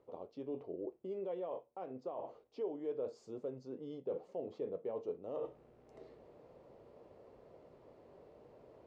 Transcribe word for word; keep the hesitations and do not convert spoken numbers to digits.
导基督徒应该要按照旧约的十分之一的奉献的标准呢？